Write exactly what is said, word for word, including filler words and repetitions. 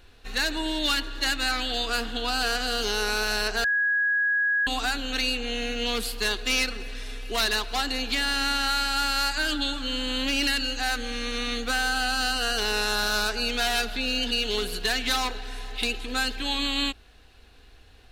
كذبوا واتبعوا أهواءهم أمر مستقر ولقد جاءهم من الأنباء ما فيه مزدجر حكمة